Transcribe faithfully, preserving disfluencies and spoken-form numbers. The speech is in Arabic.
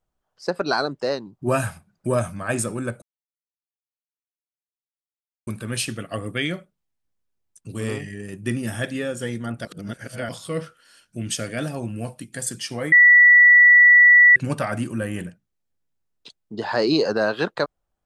سافر لعالم تاني. وهم وهم عايز اقول لك، كنت ماشي بالعربيه امم. والدنيا هاديه زي ما انت متاخر، ومشغلها وموطي الكاسيت شويه. المتعه دي قليله. دي حقيقة، ده غير